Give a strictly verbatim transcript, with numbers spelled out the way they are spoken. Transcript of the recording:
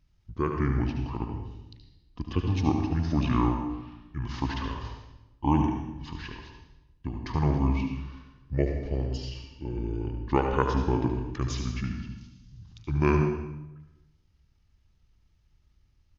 That game was incredible. The Titans were up twenty-four zero in the first half. Early in the first half. There were turnovers, multiple punts, uh, drop passes by the Kansas City Chiefs. And then